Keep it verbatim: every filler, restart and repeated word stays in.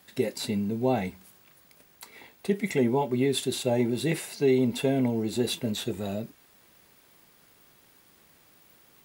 gets in the way. Typically what we used to say was if the internal resistance of a